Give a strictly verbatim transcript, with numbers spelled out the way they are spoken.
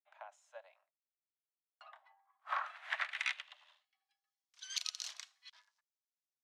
Past setting.